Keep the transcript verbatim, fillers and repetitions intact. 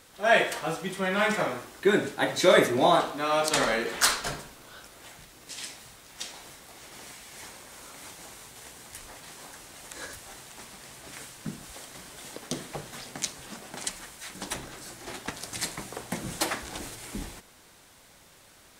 Hey, how's B twenty-nine coming? Good. I can show you if you want. No, that's alright.